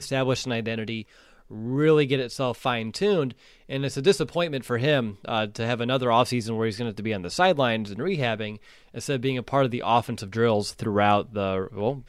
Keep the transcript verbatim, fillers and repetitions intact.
establish an identity, really get itself fine-tuned, and it's a disappointment for him uh, to have another offseason where he's going to have to be on the sidelines and rehabbing instead of being a part of the offensive drills throughout the, well,